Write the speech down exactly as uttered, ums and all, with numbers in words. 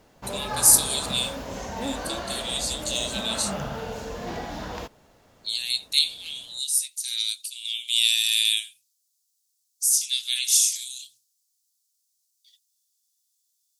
com pessoas, né, com cantores indígenas. E aí tem uma música que o nome é Sina Vai Chu.